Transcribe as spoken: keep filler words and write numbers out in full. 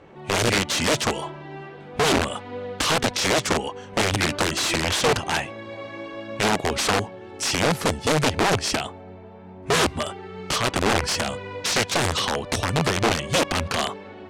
源于执着，那么他的执着源于对学生的爱。如果说勤奋因为梦想，那么他的梦想是站好团为卵一般高。